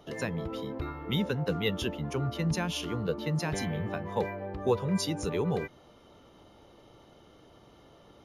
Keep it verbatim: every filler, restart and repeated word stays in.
在米皮、米粉等面制品中添加使用的添加剂明矾后，伙同其子刘某